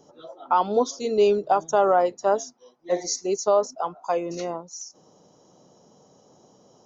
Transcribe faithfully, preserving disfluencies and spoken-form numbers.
are mostly named after writers, legislators, and pioneers.